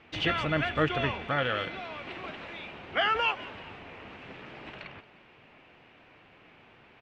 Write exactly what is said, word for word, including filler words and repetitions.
ships and I'm supposed to be further. Man up!